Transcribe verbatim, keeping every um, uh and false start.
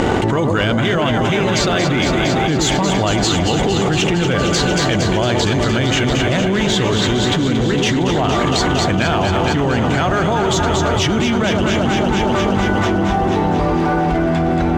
Program here on K S I D. It spotlights local Christian events and provides information and resources to enrich your lives. And now, your Encounter host, Judy Redman.